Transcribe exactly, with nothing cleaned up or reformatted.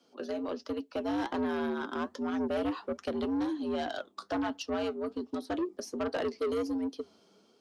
وزي ما قُلت لِك كده أنا قعدت معاها امبارح واتكلمنا، هي اقتنعت شوية بوجهة نظري، بس برضه قالت لي: "لازم أنتِ